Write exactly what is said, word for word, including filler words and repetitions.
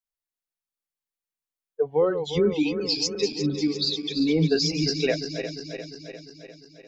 The word "duty" is still in use to name the seas clear.